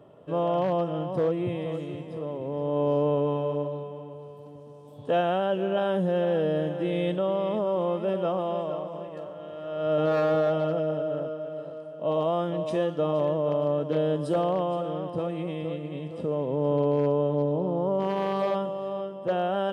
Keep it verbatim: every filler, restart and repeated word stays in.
منتوی تو در ره دین و ولایت آنچه داده جان توی تو در